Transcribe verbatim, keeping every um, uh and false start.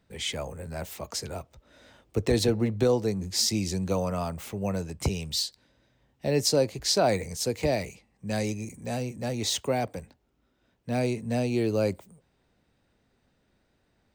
is shown, and that fucks it up. But there's a rebuilding season going on for one of the teams, and it's like exciting. It's like, hey, now you now you, now you're scrapping. Now you now you're like